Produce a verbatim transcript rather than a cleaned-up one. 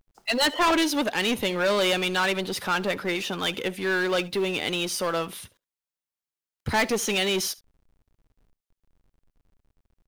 And that's how it is with anything, really. I mean, not even just content creation. Like, if you're, like, doing any sort of... practicing any...